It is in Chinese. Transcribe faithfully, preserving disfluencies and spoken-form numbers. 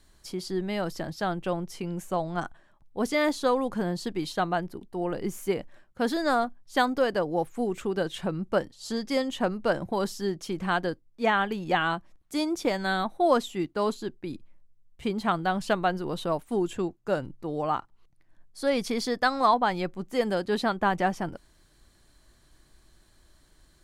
其实没有想象中轻松啊。我现在收入可能是比上班族多了一些，可是呢，相对的我付出的成本、时间成本或是其他的压力呀、啊、金钱呢、啊，或许都是比平常当上班族的时候付出更多啦。所以其实当老板也不见得就像大家想的